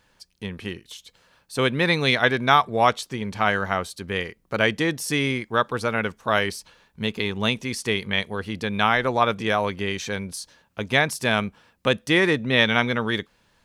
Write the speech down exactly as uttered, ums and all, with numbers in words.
impeached. So admittingly, I did not watch the entire House debate, but I did see Representative Price make a lengthy statement where he denied a lot of the allegations against him, but did admit, and I'm going to read